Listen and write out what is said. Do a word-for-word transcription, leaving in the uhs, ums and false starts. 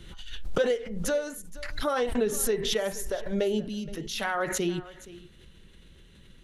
but it does kind of suggest that maybe the charity